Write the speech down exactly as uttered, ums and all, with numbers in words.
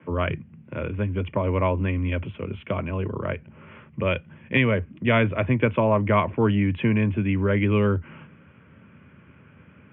were right. Uh, I think that's probably what I'll name the episode, is Scott and Ellie were right. But anyway, guys, I think that's all I've got for you. Tune into the regular